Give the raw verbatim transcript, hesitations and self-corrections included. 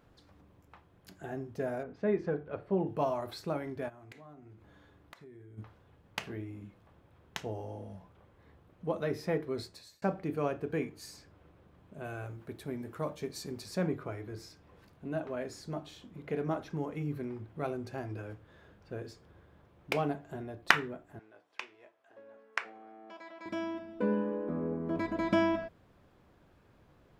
And uh, say it's a, a full bar of slowing down. One, two, three, four. What they said was to subdivide the beats um, between the crotchets into semiquavers, and that way it's much you get a much more even rallentando. So it's one and a two and a three and a four.